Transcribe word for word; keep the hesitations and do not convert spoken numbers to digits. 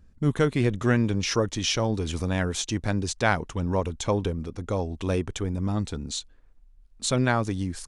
Mukoki had grinned and shrugged his shoulders with an air of stupendous doubt when Rod had told him that the gold lay between the mountains. So now the youth